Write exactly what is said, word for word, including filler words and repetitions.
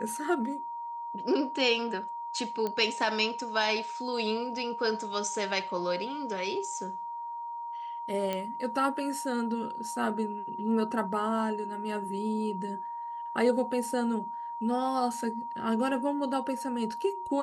sabe? Entendo. Tipo, o pensamento vai fluindo enquanto você vai colorindo, é isso? É, eu tava pensando, sabe, no meu trabalho, na minha vida. Aí eu vou pensando, nossa, agora vamos mudar o pensamento. Que